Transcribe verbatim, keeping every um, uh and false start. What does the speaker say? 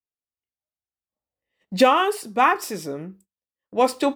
John's baptism was to